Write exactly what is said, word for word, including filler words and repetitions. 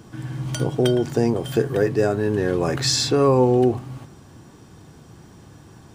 The whole thing will fit right down in there like so.